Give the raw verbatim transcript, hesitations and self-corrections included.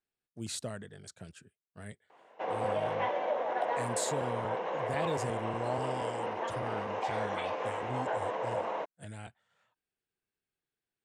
we started in this country, right? Um, and so that is a long-term journey that we are on. And I